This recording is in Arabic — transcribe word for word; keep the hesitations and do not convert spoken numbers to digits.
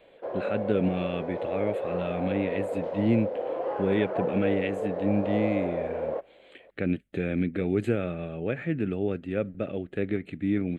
لحد ما بيتعرف على مي عز الدين. وهي بتبقى مي عز الدين دي كانت متجوزة واحد اللي هو دياب بقى، وتاجر كبير